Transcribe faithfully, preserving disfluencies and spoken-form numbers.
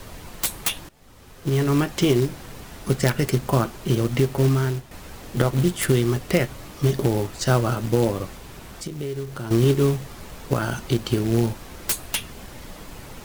Miano matin ochake kikot e odeko man dok bichwe matek me o sawa boro tibedo kangido wa itiwo